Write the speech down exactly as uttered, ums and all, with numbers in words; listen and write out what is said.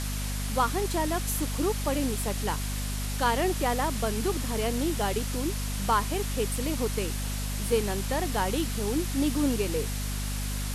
वाहन चालक सुखरूपपणे निसटला, कारण त्याला बंदूकधाऱ्यांनी गाडीतून बाहेर खेचले होते, जे नंतर गाडी घेऊन निघून गेले.